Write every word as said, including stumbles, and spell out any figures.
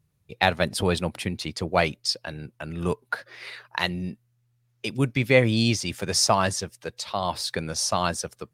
Advent's always an opportunity to wait and and look, and it would be very easy for the size of the task and the size of the